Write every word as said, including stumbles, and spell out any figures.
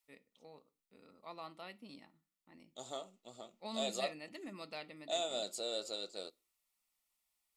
e, o e, alandaydın ya. Hani Aha, aha. onun Evet, zaten üzerine değil mi modelleme dediğin? evet, evet, evet, evet.